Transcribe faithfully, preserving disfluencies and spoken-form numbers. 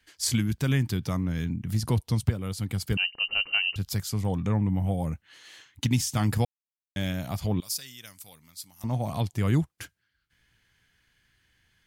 slut eller inte, utan det finns gott om spelare som kan spela trettiosex års ålder om de har gnistan kvar eh, att hålla sig i den formen som han har, alltid har gjort.